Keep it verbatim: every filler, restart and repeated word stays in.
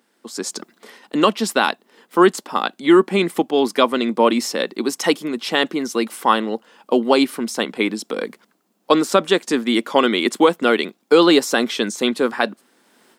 system. And not just that, for its part, European football's governing body said it was taking the Champions League final away from Saint Petersburg. On the subject of the economy, it's worth noting, earlier sanctions seem to have had